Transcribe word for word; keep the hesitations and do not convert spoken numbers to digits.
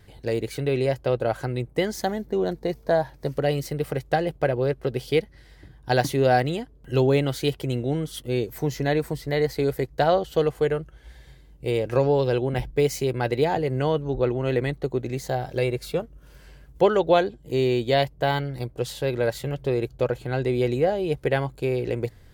La Dirección de Vialidad ha estado trabajando intensamente durante estas temporadas de incendios forestales para poder proteger a la ciudadanía. Lo bueno sí es que ningún eh, funcionario o funcionaria se vio afectado, solo fueron eh, robos de alguna especie, materiales, notebook o algún elemento que utiliza la dirección, por lo cual eh, ya están en proceso de declaración nuestro director regional de Vialidad y esperamos que la investigación